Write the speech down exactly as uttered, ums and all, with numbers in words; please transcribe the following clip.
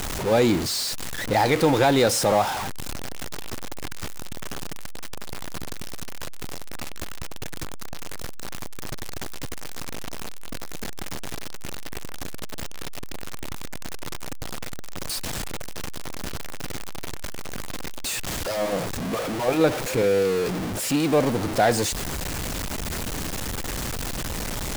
كويس. هي حاجتهم غالية الصراحة. بقول لك في برضه كنت عايز اشتري